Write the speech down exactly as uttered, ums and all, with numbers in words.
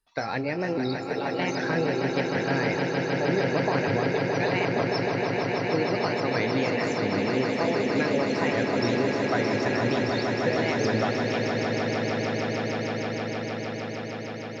แต่อันเนี้ยมันเราแลกค่าเงินมาเก็บมาได้ผมอย่างเมื่อก่อนอะว่าผมก็แลกแบบคือเมื่อก่อนสมัยเรียนอะสมัยเรียนต้องนั่งรถไฟแล้วก็มีไปสนามบินไปไปไปไปไปไปไปไป